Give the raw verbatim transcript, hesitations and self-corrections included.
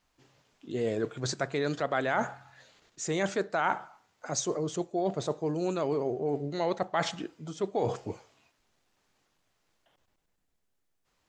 é, o que você está querendo trabalhar, sem afetar a sua, o seu corpo, a sua coluna ou, ou alguma outra parte de, do seu corpo.